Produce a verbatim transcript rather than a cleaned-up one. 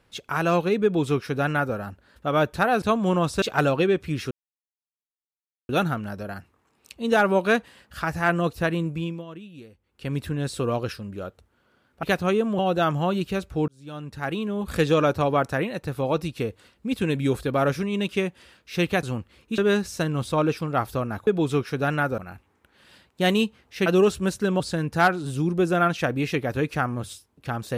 هیچ علاقه‌ای به بزرگ شدن ندارن و بدتر از تا مناسب علاقه به پیر شدن هم ندارن. این در واقع خطرناکترین بیماریه که میتونه سراغشون بیاد. حرکت‌های آدم‌ها یکی از پرزیان‌ترین و خجالت‌آورترین اتفاقاتی که میتونه بیفته براشون اینه که شرکتشون هیچ به سن و سالشون رفتار نکنه، به بزرگ شدن ندارن. یعنی شرکت درست مثل ما سنتر زور بزنن شبیه شرکت‌های کم کم